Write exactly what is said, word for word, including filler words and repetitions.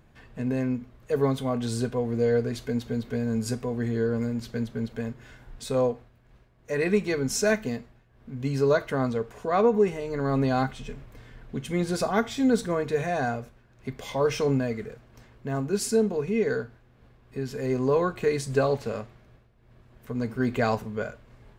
And then every once in a while just zip over there. They spin, spin, spin, and zip over here, and then spin, spin, spin. So at any given second, these electrons are probably hanging around the oxygen, which means this oxygen is going to have a partial negative. Now this symbol here is a lowercase delta from the Greek alphabet.